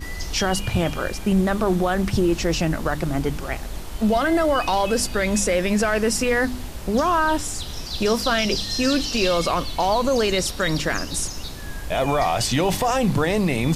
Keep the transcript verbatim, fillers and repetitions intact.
Trust Pampers, the number one pediatrician recommended brand. Want to know where all the spring savings are this year? Ross. You'll find huge deals on all the latest spring trends. At Ross, you'll find brand name